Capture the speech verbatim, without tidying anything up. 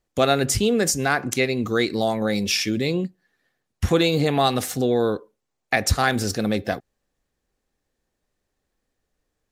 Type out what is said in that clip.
But on a team that's not getting great long-range shooting, putting him on the floor at times is going to make that.